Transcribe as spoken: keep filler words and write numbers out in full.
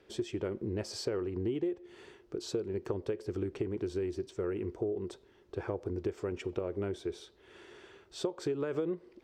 You don't necessarily need it, but certainly in the context of leukemic disease, it's very important to help in the differential diagnosis. S O X eleven